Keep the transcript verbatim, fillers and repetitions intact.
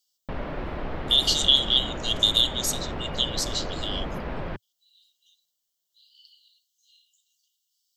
I think that was such a good conversation to have.